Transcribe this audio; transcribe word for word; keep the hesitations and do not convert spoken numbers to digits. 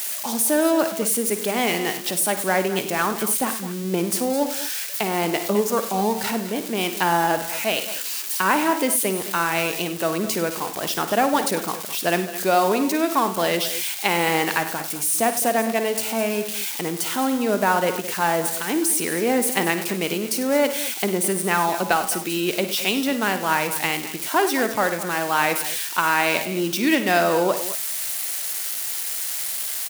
Also, this is, again, just like writing it down, it's that mental and overall commitment of, hey, I have this thing I am going to accomplish, not that I want to accomplish, that I'm going to accomplish, and I've got these steps that I'm going to take, and I'm telling you about it because I'm serious and I'm committing to it, and this is now about to be a change in my life, and because you're a part of my life, I need you to know